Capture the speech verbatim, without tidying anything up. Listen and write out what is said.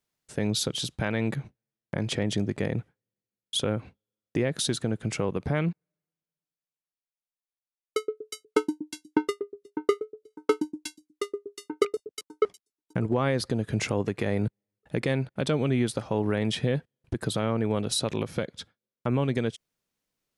things such as panning and changing the gain. So the X is going to control the pan. And Y is going to control the gain. Again, I don't want to use the whole range here because I only want a subtle effect. I'm only going to